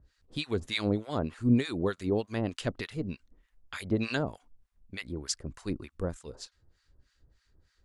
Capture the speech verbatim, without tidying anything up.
He was the only one who knew where the old man kept it hidden. I didn't know. Mitya was completely breathless.